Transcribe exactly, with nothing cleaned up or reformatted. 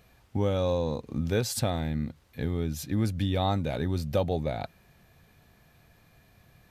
Well, this time it was it was beyond that. It was double that.